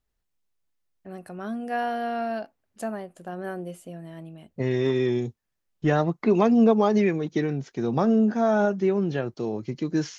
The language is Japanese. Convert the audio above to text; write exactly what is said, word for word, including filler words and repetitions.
なんか漫画じゃないとダメなんですよね、アニメ。えー、いや、僕、漫画もアニメもいけるんですけど、漫画で読んじゃうと、結局、